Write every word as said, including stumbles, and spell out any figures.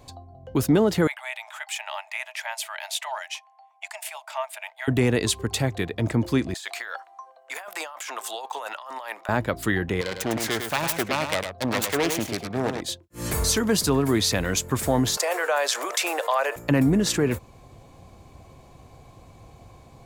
With military-grade encryption on data transfer and storage, you can feel confident your data is protected and completely secure. You have the option of local and online backup for your data to ensure faster backup and restoration capabilities. Service delivery centers perform standardized routine audit and administrative